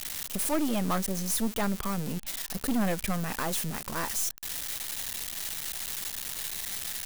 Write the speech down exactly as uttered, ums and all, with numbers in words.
Before the end marked as he swooped down upon me, I could not have torn my eyes from that glass.